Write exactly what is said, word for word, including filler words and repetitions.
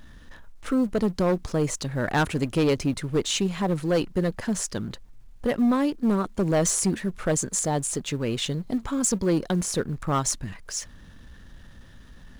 prove but a dull place to her after the gaiety to which she had of late been accustomed, but it might not the less suit her present sad situation and possibly uncertain prospects.